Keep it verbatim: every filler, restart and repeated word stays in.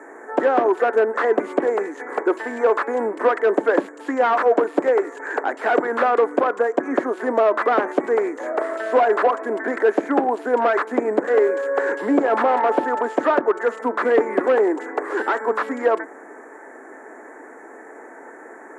Yo, got an early stage, the fear of being drug infested, see I always gauge. I carry a lot of other issues in my backstage, so I walked in bigger shoes in my teenage. Me and mama still we struggle just to pay rent. I could see a